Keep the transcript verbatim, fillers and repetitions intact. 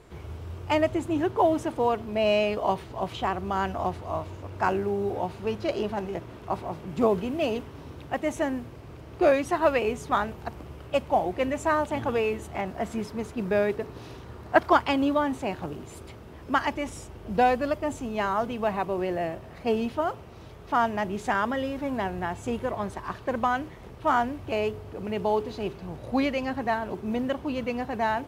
En het is niet gekozen voor mij of, of Sharman of, of Kalu of weet je, een van die, of, of Jogi. Nee, het is een keuze geweest van, ik kon ook in de zaal zijn geweest en het is misschien buiten. Het kon anyone zijn geweest. Maar het is duidelijk een signaal die we hebben willen geven van naar die samenleving, naar, naar zeker onze achterban. Van kijk, meneer Bouters heeft goede dingen gedaan, ook minder goede dingen gedaan.